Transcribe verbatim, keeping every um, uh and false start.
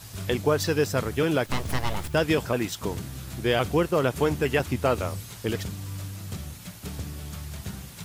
el cual se desarrolló en la cancha del Estadio Jalisco. De acuerdo a la fuente ya citada, el ex